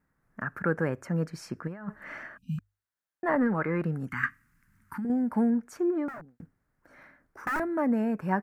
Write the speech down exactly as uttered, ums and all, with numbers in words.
앞으로도 애청해 주시고요. 나는 월요일입니다. 공공칠육 구 년 만에 대학